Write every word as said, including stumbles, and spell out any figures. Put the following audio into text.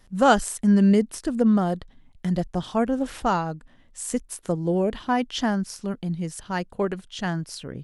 Thus, in the midst of the mud and at the heart of the fog, sits the Lord High Chancellor in his High Court of Chancery.